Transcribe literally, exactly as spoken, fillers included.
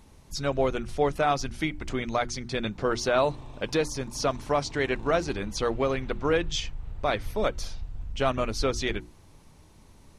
It's no more than four thousand feet between Lexington and Purcell, a distance some frustrated residents are willing to bridge by foot. John Moan, Associated